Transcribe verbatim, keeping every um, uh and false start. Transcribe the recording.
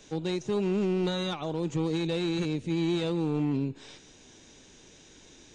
ثم يعرج إليه في يوم